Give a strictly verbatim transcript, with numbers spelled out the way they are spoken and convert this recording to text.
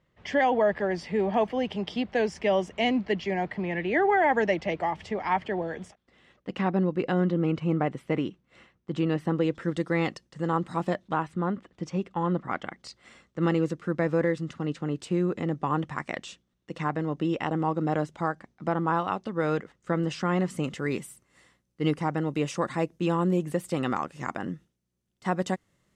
trail workers who hopefully can keep those skills in the Juneau community or wherever they take off to afterwards. The cabin will be owned and maintained by the city. The Juneau Assembly approved a grant to the nonprofit last month to take on the project. The money was approved by voters in twenty twenty-two in a bond package. The cabin will be at Amalgam Meadows Park, about a mile out the road from the Shrine of Saint Therese. The new cabin will be a short hike beyond the existing Amalgam cabin. Tabitha